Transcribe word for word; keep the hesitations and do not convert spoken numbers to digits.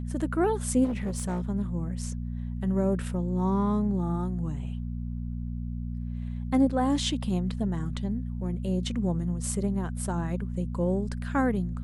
So the girl seated herself on the horse and rode for a long, long way. And at last she came to the mountain where an aged woman was sitting outside with a gold carding